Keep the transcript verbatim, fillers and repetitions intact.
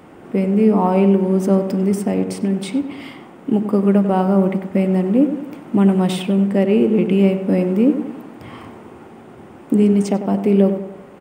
పోయింది, oil use అవుతుంది sides నుంచి, ముక్క కూడా బాగా ఉడికిపోయిందండి. మన మష్రూమ్ కర్రీ రెడీ అయిపోయింది. దీన్ని చపాతీలో